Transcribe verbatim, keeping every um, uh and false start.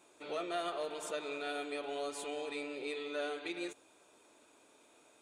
وما أرسلنا من رسول إلا بلسان